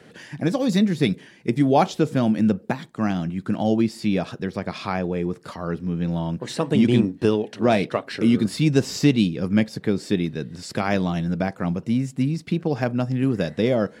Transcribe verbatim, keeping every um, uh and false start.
And it's always interesting. If you watch the film, in the background, you can always see a, there's like a highway with cars moving along. Or something you being can, built or right. structured. You can see the city of Mexico City, the, the skyline in the background. But these these people have nothing to do with that. They are